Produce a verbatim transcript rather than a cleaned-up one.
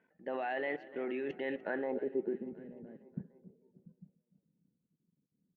The violence produced an unanticipated paradox.